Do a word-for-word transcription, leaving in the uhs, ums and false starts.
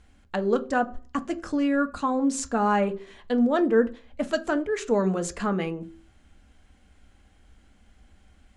I looked up at the clear, calm sky and wondered if a thunderstorm was coming.